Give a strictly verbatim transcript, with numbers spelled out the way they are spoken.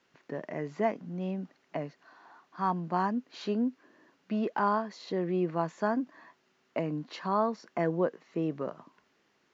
the exact name as Harbans Singh, B R Sreenivasan and Charles Edward Faber